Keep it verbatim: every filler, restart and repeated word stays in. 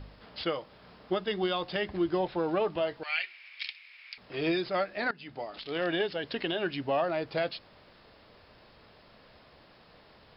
So, one thing we all take when we go for a road bike ride is our energy bar. So there it is. I took an energy bar and I attached